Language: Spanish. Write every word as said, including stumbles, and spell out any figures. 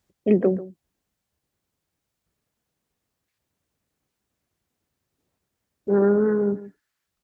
El Doom. Ah.